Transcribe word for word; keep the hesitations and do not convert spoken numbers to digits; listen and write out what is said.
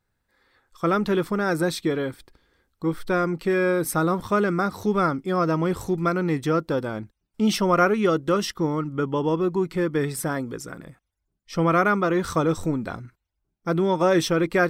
خالم تلفن ازش گرفت. گفتم که سلام خاله، من خوبم، این آدمای خوب منو نجات دادن. این شماره رو یادداشت کن، به بابا بگو که بهش زنگ بزنه. شماره رو هم برای خاله خوندم. بعد اون آقا اشاره کرد